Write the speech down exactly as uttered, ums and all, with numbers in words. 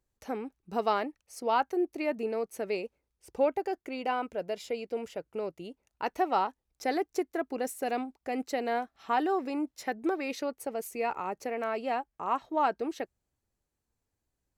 थं भवान् स्वातन्त्र्यदिनोत्सवे स्फोटकक्रीडां प्रदर्शयितुं शक्नोति अथ वा चलच्चित्रपुरस्सरं कञ्चन हालोवीन् छद्मवेषोत्सवस्य आचरणाय आह्वातुं शक्नोति।